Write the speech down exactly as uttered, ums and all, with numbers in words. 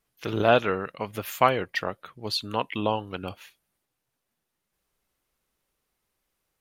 The ladder of the fire truck was not long enough.